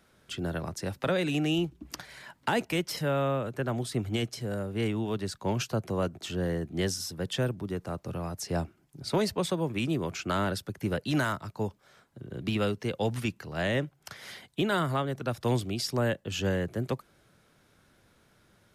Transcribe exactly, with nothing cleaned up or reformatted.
Činná relácia v prvej línii. Aj keď teda musím hneď v jej úvode skonštatovať, že dnes večer bude táto relácia svojím spôsobom výnimočná, respektíve iná, ako bývajú tie obvyklé. Iná hlavne teda v tom zmysle, že tento